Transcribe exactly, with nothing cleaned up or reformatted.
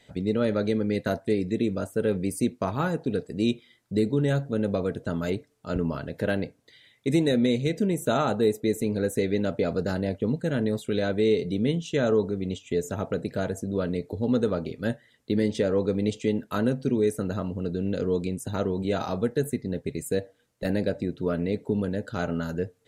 විඳිනවා. ඒ වගේම මේ තත්ත්වය ඉදිරි වසර විසිපහ ඇතුළතදී දෙගුණයක් වන බවට තමයි අනුමාන කරන්නේ. ඉතින් මේ හේතු නිසා අද එස් බී එස් සිංහල සේවයෙන් අපි අවධානයක් යොමු කරන්නේ ඕස්ට්‍රේලියාවේ ඩිමෙන්ෂියා රෝග විනිශ්චය සහ ප්‍රතිකාර සිදුවන්නේ කොහොමද වගේම ඩිමෙන්ෂියා රෝග විනිශ්චයෙන් අනතුරු ඒ සඳහා මුහුණ දුන් රෝගීන් සහ රෝගියා අවට සිටින පිරිස දැනගත යුතු වන්නේ කුමන කාරණාද